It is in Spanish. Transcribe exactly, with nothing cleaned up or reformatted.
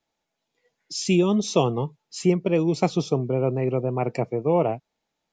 Sion Sono siempre usa su sombrero negro de marca Fedora.